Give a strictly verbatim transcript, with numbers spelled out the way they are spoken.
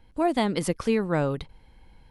Before them is a clear road.